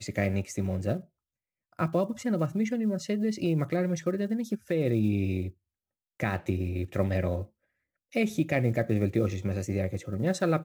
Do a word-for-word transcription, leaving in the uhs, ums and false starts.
φυσικά η νίκη στη Μόντζα. Από άποψη αναβαθμίσεων, η Mercedes, η McLaren, με συγχωρείτε, δεν έχει φέρει κάτι τρομερό. Έχει κάνει κάποιες βελτιώσεις μέσα στη διάρκεια της χρονιάς, αλλά